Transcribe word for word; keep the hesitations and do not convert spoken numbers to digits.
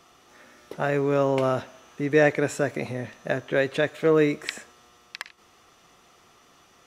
I will uh, be back in a second here after I check for leaks.